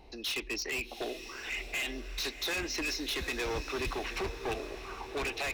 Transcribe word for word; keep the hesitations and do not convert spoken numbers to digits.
citizenship is equal, and to turn citizenship into a political football or to take